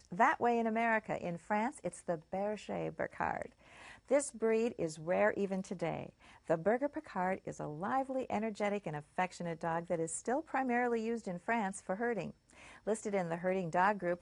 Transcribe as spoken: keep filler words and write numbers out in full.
that way in America. In France, it's the Berger Picard. This breed is rare even today. The Berger Picard is a lively, energetic, and affectionate dog that is still primarily used in France for herding. Listed in the herding dog group